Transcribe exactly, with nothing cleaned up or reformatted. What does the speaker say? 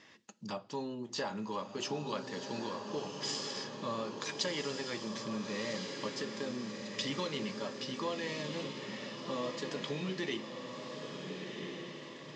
나쁘지 않은 것 같고요. 좋은 것 같아요. 좋은 것 같고 어, 갑자기 이런 생각이 좀 드는데 어쨌든 비건이니까 비건에는 어, 어쨌든 동물들의